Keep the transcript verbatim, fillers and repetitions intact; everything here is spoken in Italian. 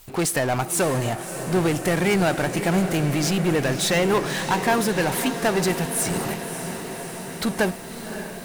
Questa è l'Amazzonia, dove il terreno è praticamente invisibile dal cielo a causa della fitta vegetazione. Tuttavia